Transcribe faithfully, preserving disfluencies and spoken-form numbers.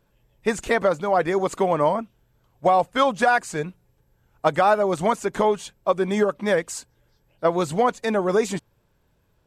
his camp has no idea what's going on, while Phil Jackson, a guy that was once the coach of the New York Knicks, that was once in a relationship